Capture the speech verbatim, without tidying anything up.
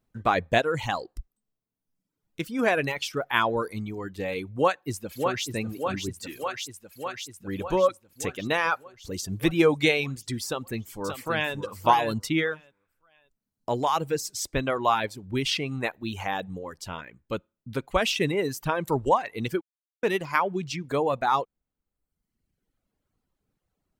by BetterHelp. If you had an extra hour in your day, what is the first is thing the that you would do? What is the first? Read a book, take a nap, play some video games, do something for something a friend, for a volunteer. Friend. A lot of us spend our lives wishing that we had more time. But the question is, time for what? And if it was limited, how would you go about